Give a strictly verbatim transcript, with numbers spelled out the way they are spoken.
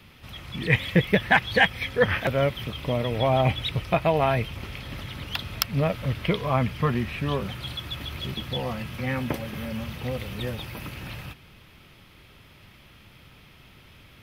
Yeah, that's right. Up for quite a while. While I, not, I'm pretty sure before I gamble again on what it is.